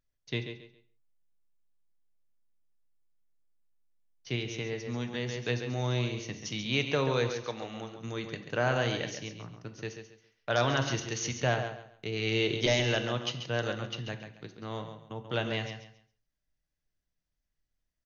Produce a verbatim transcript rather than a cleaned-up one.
Sí, sí, sí, es muy, es, es muy sencillito, es como muy, muy de entrada y así, ¿no? Entonces, para una fiestecita eh, ya en la noche, entrada la noche en la que pues no, no planeas.